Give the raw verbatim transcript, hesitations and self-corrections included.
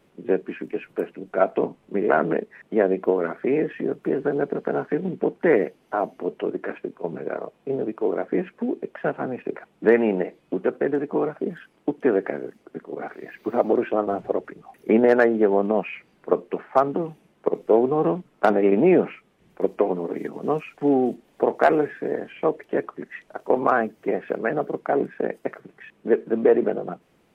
δεν πίσω και σου πέφτουν κάτω. Μιλάμε για δικογραφίες οι οποίες δεν έπρεπε να φύγουν ποτέ από το δικαστικό μέγαρο. Είναι δικογραφίες που εξαφανίστηκαν. Δεν είναι ούτε πέντε δικογραφίες, ούτε δέκα δικογραφίες που θα μπορούσαν να είναι ανθρώπινο. Είναι ένα γεγονός πρωτοφάντο, πρωτόγνωρο, πανελληνίως πρωτόγνωρο γεγονός που προκάλεσε σοκ και έκπληξη. Ακόμα και σε μένα προκάλεσε έκπληξη. Δεν, δεν περίμενα να